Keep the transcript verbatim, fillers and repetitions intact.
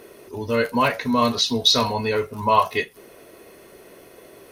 although it might command a small sum on the open market.